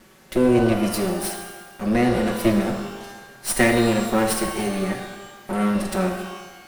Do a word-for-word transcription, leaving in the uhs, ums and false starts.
Two individuals, a male and a female, standing in a forested area around the dog.